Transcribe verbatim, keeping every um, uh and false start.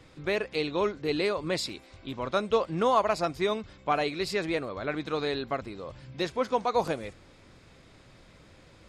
ver el gol de Leo Messi y por tanto no habrá sanción para Iglesias Villanueva, el árbitro del partido. Después con Paco Gémez.